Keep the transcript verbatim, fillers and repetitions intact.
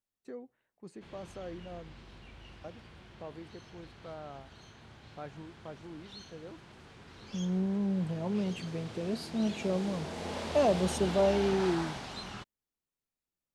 Se eu consigo passar aí na, sabe? Talvez depois para para ju, pra juiz, entendeu? Hum, realmente bem interessante, ó, mano. É, você vai